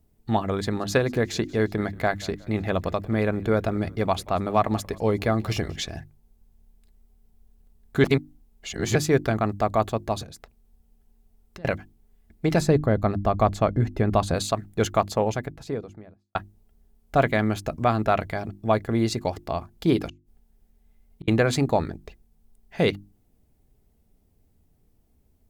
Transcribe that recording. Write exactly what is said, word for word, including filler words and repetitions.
mahdollisimman selkeäksi ja ytimekkääksi, niin helpotat meidän työtämme ja vastaamme varmasti oikeaan kysymykseen. Kysymys. Ja sijoittajan kannattaa katsoa taseesta. Terve. Mitä seikkoja kannattaa katsoa yhtiön taseessa, jos katsoo osaketta sijoitusmielessä? Tärkeimmästä vähän tärkeään, vaikka viisi kohtaa. Kiitos. Inderesin kommentti. Hei.